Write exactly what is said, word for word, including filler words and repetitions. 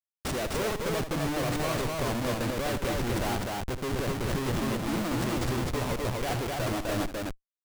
Ja toivottavasti meillä mahdollistaa muuten kaiken sitä, että tulette siihen ihan siis tuohon käsittämätön